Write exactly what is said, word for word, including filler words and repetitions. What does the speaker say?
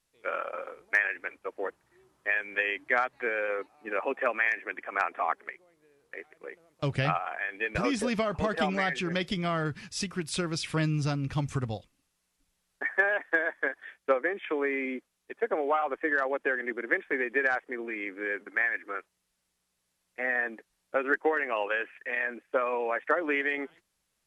uh, management and so forth, and they got the you know hotel management to come out and talk to me, basically. Okay. Uh, and then the Please hotel, leave our parking lot. You're making our Secret Service friends uncomfortable. So eventually, it took them a while to figure out what they were going to do, but eventually they did ask me to leave, the, the management. And I was recording all this, and so I started leaving,